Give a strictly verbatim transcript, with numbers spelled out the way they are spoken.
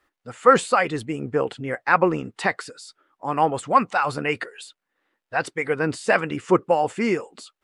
The first site is being built near Abilene, Texas, on almost one thousand acres. That's bigger than seventy football fields.